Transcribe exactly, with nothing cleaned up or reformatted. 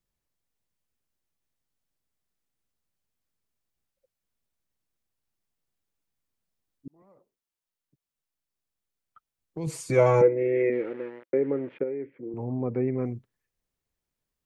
بص يعني انا دايما شايف ان هما دايما